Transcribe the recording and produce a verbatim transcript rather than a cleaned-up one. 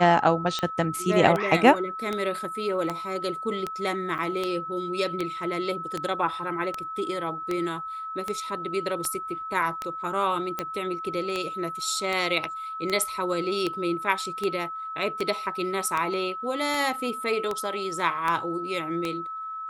أو مشهد تمثيلي لا أو لا حاجة؟ ولا كاميرا خفية ولا حاجة، الكل اتلم عليهم، ويا ابن الحلال ليه بتضربها؟ حرام عليك اتقي ربنا. ما فيش حد بيضرب الست بتاعته، حرام انت بتعمل كده ليه؟ احنا في الشارع، الناس حواليك، ما ينفعش كده، عيب تضحك الناس عليك. ولا في فايدة، وصار يزعق ويعمل.